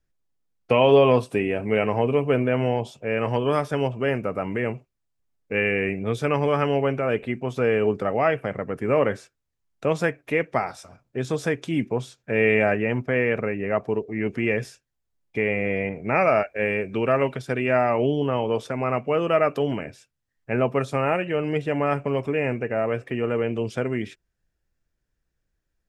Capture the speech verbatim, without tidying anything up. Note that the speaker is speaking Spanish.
Todos los días. Mira, nosotros vendemos, eh, nosotros hacemos venta también. Eh, entonces nosotros hacemos venta de equipos de ultra Wi-Fi, repetidores. Entonces, ¿qué pasa? Esos equipos eh, allá en P R llega por U P S, que nada, eh, dura lo que sería una o dos semanas, puede durar hasta un mes. En lo personal, yo en mis llamadas con los clientes, cada vez que yo le vendo un servicio,